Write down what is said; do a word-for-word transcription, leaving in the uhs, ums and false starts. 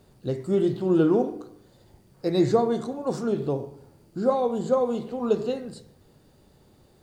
Le cuiri tulle lung e ne giovi come uno flutto. Giovi, giovi tulle tens